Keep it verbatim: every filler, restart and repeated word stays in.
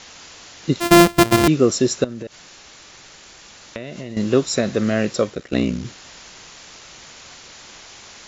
It's a legal system that and it looks at the merits of the claim.